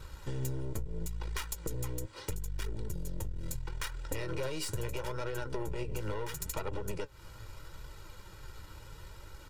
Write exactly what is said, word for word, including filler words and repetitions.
Ayan guys, nilagyan ko na rin ng tubig yung loob para bumigat.